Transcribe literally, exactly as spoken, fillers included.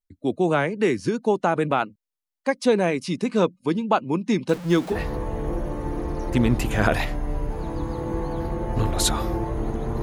của cô gái để giữ cô ta bên bạn. Cách chơi này chỉ thích hợp với những bạn muốn tìm thật nhiều cô. Dimenticare. Non lo so.